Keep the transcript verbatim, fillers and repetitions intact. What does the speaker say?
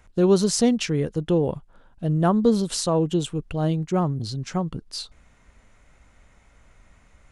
There was a sentry at the door, and numbers of soldiers were playing drums and trumpets.